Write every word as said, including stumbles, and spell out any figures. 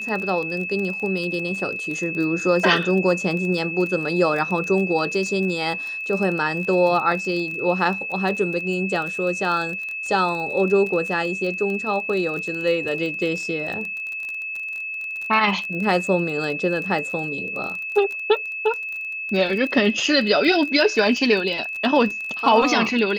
猜不到，我能给你后面一点点小提示，比如说像中国前几年不怎么有，然后中国这些年就会蛮多，而且我还我还准备跟你讲说像像欧洲国家一些中超会有之类的这这些。哎，你太聪明了，你真的太聪明了。没有，就可能吃的比较，因为我比较喜欢吃榴莲，然后我好想吃榴莲，